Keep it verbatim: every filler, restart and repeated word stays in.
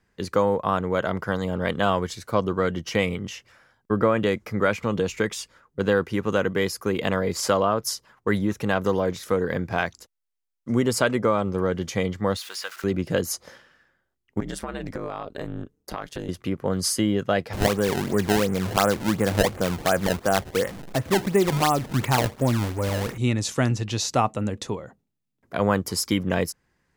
is go on what I'm currently on right now, which is called the Road to Change. We're going to congressional districts where there are people that are basically N R A sellouts, where youth can have the largest voter impact. We decided to go on the Road to Change more specifically because we just wanted to go out and talk to these people and see like how they were doing and how we could help them five months after. I spoke to David Hogg from California, where he and his friends had just stopped on their tour. I went to Steve Knight's